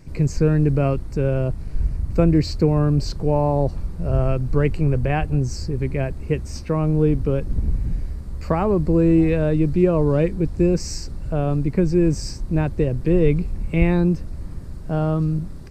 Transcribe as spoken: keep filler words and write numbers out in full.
concerned about uh, thunderstorm, squall, uh, breaking the battens if it got hit strongly, but probably uh, you'd be all right with this um, because it is not that big, and um,